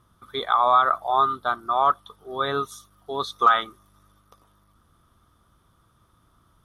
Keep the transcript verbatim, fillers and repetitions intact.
every hour on the North Wales Coast Line.